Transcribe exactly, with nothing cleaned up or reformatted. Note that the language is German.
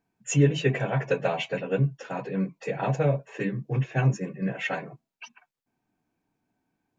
Zierliche Charakterdarstellerin trat im Theater, Film und Fernsehen in Erscheinung.